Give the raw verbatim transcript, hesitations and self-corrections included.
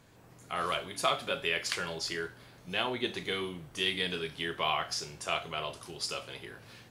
Alright, we talked about the externals here. Now we get to go dig into the gearbox and talk about all the cool stuff in here.